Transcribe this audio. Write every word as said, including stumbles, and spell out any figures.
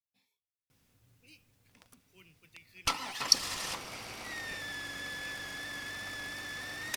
นี่คุณคุณจะคืน